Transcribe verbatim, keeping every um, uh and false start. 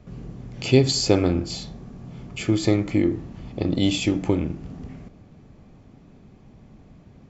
Keith Simmons, Choo Seng Quee and Yee Siew Pun.